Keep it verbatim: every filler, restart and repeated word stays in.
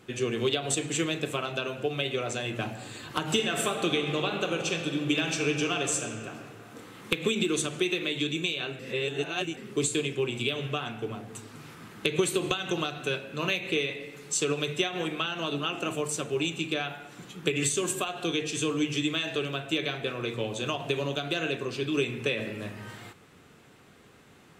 regioni, vogliamo semplicemente far andare un po' meglio la sanità, attiene al fatto che il novanta per cento di un bilancio regionale è sanità e quindi lo sapete meglio di me, al di là di questioni politiche, è un bancomat e questo bancomat non è che se lo mettiamo in mano ad un'altra forza politica per il sol fatto che ci sono Luigi Di Maio e Antonio Mattia cambiano le cose, no, devono cambiare le procedure interne.